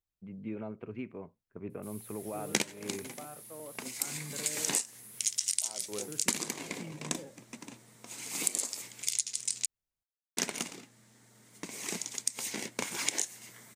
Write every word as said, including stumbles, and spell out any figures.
di, di un altro tipo, capito? Non solo quadri. Sì, parto, sì, Andre, statue.